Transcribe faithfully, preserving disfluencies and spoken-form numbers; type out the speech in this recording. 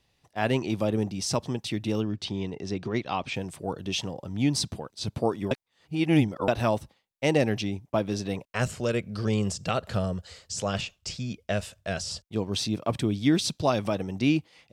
Adding a vitamin D supplement to your daily routine is a great option for additional immune support. Support your gut health and energy by visiting athleticgreens.com slash TFS. You'll receive up to a year's supply of vitamin D